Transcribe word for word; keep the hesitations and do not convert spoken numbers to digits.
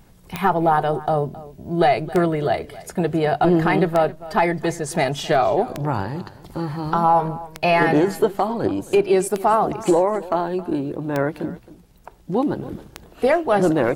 have a lot of, of leg, girly leg. It's going to be a, a mm-hmm. kind of a tired businessman show. Right. Uh-huh. Um, and it is the Follies. It is the Follies. Glorifying the American woman. There was